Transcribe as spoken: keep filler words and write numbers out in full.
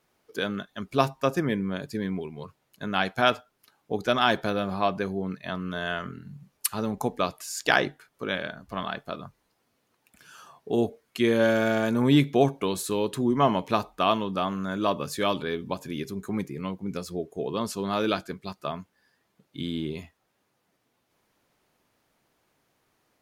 en, en platta till min, till min mormor, en iPad. Och den iPaden hade hon en hade hon kopplat Skype på, det, på den iPaden. Och eh, när hon gick bort då så tog ju mamma plattan och den laddades ju aldrig batteriet. Hon kom inte in, hon kom inte ens ihåg koden. Så hon hade lagt den plattan i